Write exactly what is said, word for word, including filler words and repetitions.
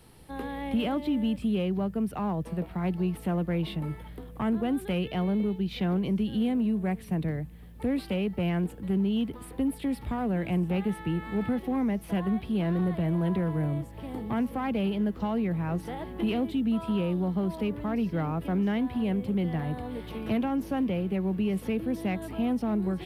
The L G B T A welcomes all to the Pride Week celebration. On Wednesday, Ellen will be shown in the E M U Rec Center. Thursday, bands The Need, Spinsters Parlor, and Vegas Beat will perform at seven p m in the Ben Linder Room. On Friday, in the Collier House, the L G B T A will host a party gras from nine p m to midnight. And on Sunday, there will be a Safer Sex hands-on workshop